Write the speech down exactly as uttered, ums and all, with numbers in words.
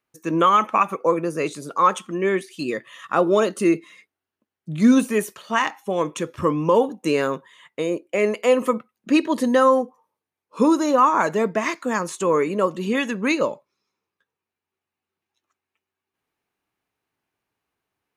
the nonprofit organizations and entrepreneurs here. I wanted to use this platform to promote them and, and, and for people to know who they are, their background story, you know, to hear the real.